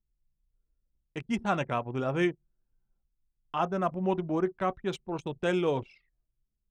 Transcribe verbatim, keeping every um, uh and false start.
Εκεί θα είναι κάπου. Δηλαδή, άντε να πούμε ότι μπορεί κάποιες προς το τέλος